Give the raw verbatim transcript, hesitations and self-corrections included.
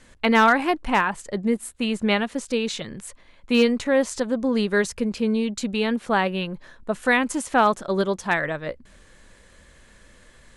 An hour had passed amidst these manifestations. The interest of the believers continued to be unflagging, but Francis felt a little tired of it.